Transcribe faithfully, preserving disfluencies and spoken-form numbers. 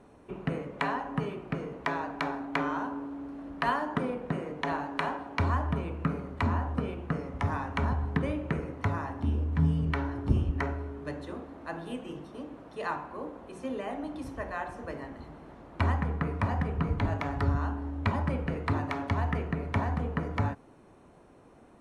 बच्चों अब ये देखिए कि आपको इसे लय में किस प्रकार से बजाना है।